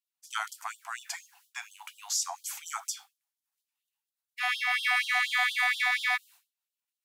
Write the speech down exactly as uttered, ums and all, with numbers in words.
Start vibrating, then you can use sound for your too.